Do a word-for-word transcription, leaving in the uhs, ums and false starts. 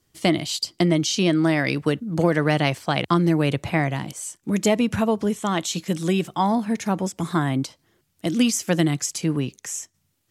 finished. And then she and Larry would board a red-eye flight on their way to paradise, where Debbie probably thought she could leave all her troubles behind, at least for the next two weeks.